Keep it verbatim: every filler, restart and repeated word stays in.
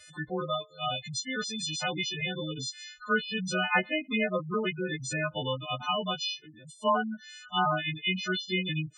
report about uh, conspiracies, just how we should handle it as Christians. Uh, I think we have a really good example of, of how much fun uh, and interesting and